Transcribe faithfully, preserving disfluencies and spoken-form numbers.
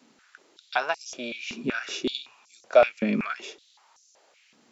I like Hiyashi Yuka very much.